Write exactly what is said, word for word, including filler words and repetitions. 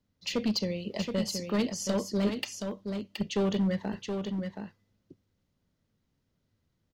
tributary of this Great Salt Lake, Salt Lake, the Jordan River, Jordan River.